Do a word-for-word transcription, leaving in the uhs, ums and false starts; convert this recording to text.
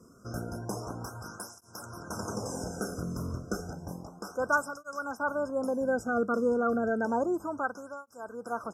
¿Qué tal? Saludos, buenas tardes, bienvenidos al partido de la Una de Onda Madrid, un partido que arbitra José